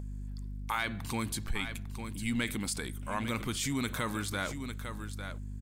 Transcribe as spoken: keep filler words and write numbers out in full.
I'm going to pick. You make a mistake, or I'm going to put you in a covers that